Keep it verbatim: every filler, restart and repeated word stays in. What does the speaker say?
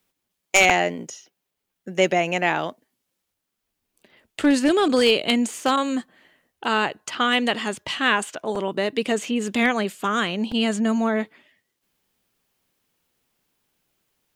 and they bang it out. Presumably in some uh, time that has passed a little bit, because he's apparently fine. He has no more